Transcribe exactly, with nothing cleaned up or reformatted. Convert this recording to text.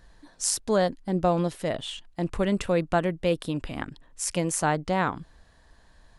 Split and bone the fish and put into a buttered baking pan, skin side down.